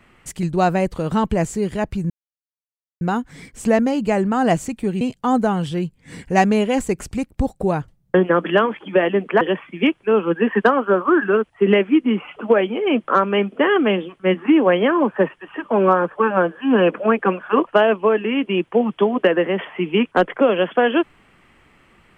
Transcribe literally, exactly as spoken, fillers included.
qu'ils doivent être remplacés rapidement. Cela met également la sécurité en danger. La mairesse explique pourquoi. Une ambulance qui va aller à une place civique, là, je veux dire, c'est dangereux, là. C'est la vie des citoyens. En même temps, mais je me dis, voyons, ça se peut qu'on en soit rendu à un point comme ça, faire voler des poteaux d'adresse civique. En tout cas, j'espère juste